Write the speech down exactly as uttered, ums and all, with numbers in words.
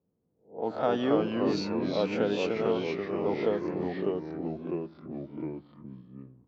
Okayu is a traditional local cuisine.